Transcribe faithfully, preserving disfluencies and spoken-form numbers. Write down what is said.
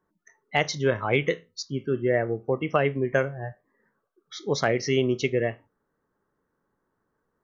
H जो है height इसकी तो जो है वो पैंतालीस मीटर है, वो साइड से ये नीचे गिरा है।